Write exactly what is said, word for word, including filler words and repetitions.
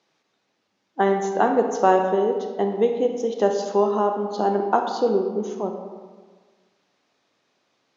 Einst angezweifelt, entwickelt sich das Vorhaben zu einem absoluten Fund.